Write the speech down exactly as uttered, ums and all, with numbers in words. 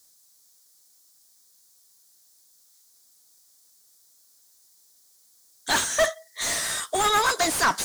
ว่ามันเป็นศัพท์